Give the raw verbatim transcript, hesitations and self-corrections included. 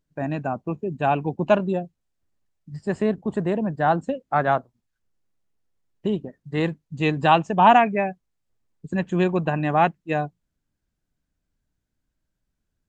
पहने दांतों से जाल को कुतर दिया, जिससे शेर कुछ देर में जाल से आजाद हो। ठीक है, जेल जेल जाल से बाहर आ गया है। उसने चूहे को धन्यवाद किया।